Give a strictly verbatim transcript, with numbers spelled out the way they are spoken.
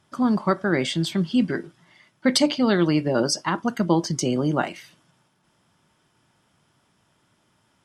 Logical incorporations from Hebrew, particularly those applicable to daily life.